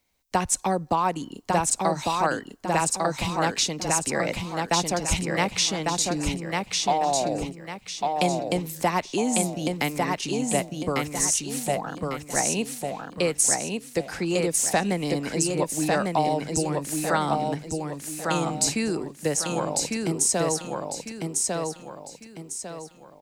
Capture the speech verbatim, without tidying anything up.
That's our body. That's, that's our heart. That's, that's our, our connection to that's spirit. Our that's our connection that's to connection to connection. And and that is and the and energy that, is that the energy form, birth, right? Form, it's right. The creative it's feminine the creative is what we are all born from, born from into this world, into and so and so and so.